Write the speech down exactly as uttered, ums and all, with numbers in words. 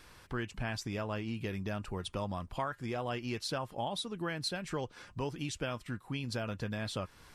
bridge past the L I E getting down towards Belmont Park. The L I E itself, also the Grand Central, both eastbound through Queens out into Nassau.